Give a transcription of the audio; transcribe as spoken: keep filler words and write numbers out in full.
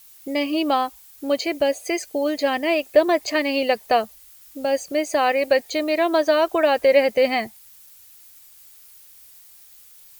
नहीं माँ, मुझे बस से स्कूल जाना एकदम अच्छा नहीं लगता। बस में सारे बच्चे मेरा मजाक उड़ाते रहते हैं।